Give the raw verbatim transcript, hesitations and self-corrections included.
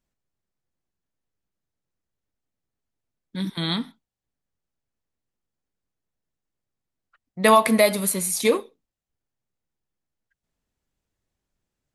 Uhum. The Walking Dead você assistiu?